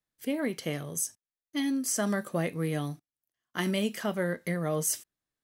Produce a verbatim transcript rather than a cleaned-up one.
fairy tales, and some are quite real. I may cover Eros